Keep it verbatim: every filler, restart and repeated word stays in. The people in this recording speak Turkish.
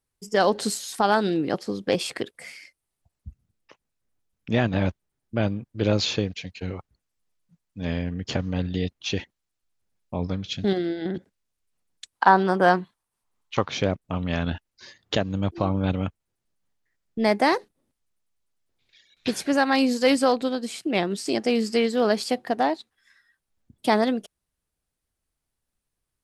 yüzde otuz falan mı? otuz beş kırk. Yani evet, ben biraz şeyim çünkü e, mükemmelliyetçi olduğum için Hmm, anladım. çok şey yapmam yani. Kendime puan vermem. Neden? Hiçbir zaman yüzde yüz olduğunu düşünmüyor musun? Ya da yüzde yüze ulaşacak kadar kendini